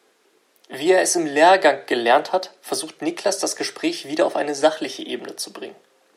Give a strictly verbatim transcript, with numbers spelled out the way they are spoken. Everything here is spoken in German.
Wie er es im Lehrgang gelernt hat, versucht Niklas das Gespräch wieder auf eine sachliche Ebene zu bringen.